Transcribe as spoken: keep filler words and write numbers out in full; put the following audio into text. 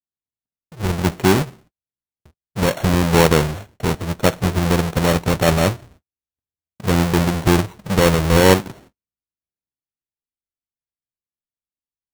memiliki yakni borom te suñu kàttan suñu borom tabaraka wa taala dañu bind nguur doole lool